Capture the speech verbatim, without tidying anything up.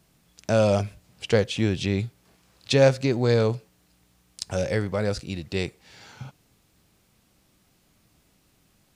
Uh, Stretch, you a G. Jeff, get well. Uh, everybody else can eat a dick.